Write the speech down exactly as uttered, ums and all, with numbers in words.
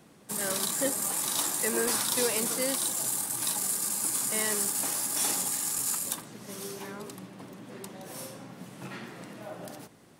Um, it moves two inches, and